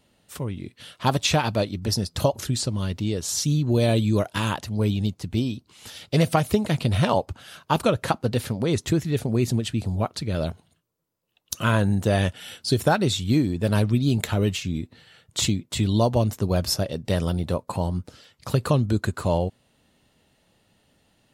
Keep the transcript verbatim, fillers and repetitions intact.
for you. Have a chat about your business, talk through some ideas, see where you are at and where you need to be. And if I think I can help, I've got a couple of different ways, two or three different ways in which we can work together. And uh, so if that is you, then I really encourage you to to log onto the website at den lundy dot com, click on book a call.